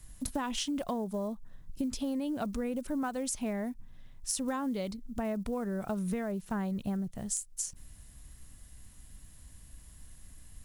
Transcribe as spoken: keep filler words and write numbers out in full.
old-fashioned oval containing a braid of her mother's hair, surrounded by a border of very fine amethysts.